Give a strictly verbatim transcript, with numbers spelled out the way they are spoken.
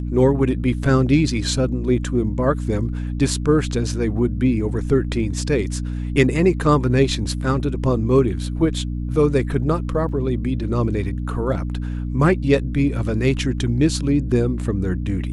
nor would it be found easy suddenly to embark them, dispersed as they would be over thirteen states, in any combinations founded upon motives which, though they could not properly be denominated corrupt, might yet be of a nature to mislead them from their duty.